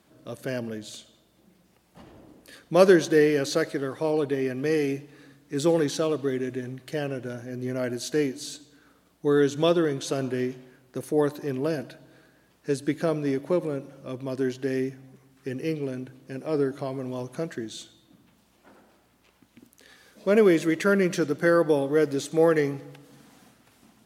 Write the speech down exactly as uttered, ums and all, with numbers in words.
of families. Mother's Day, a secular holiday in May, is only celebrated in Canada and the United States, whereas Mothering Sunday, the fourth in Lent, has become the equivalent of Mother's Day in England and other Commonwealth countries. Well, anyways, returning to the parable read this morning,